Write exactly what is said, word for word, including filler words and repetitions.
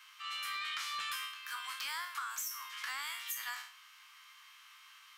Kemudian masukkan serat